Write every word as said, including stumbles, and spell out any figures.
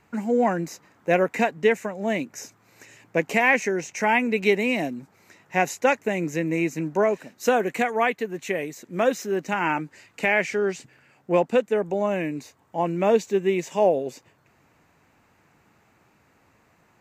horns that are cut different lengths. But cashers trying to get in have stuck things in these and broken. So to cut right to the chase, most of the time cashers will put their balloons on most of these holes